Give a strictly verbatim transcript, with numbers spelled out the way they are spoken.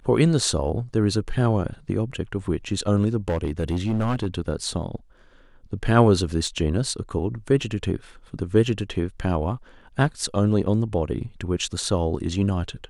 For in the soul there is a power, the object of which is only the body that is united to that soul. The powers of this genus are called vegetative, for the vegetative power acts only on the body to which the soul is united.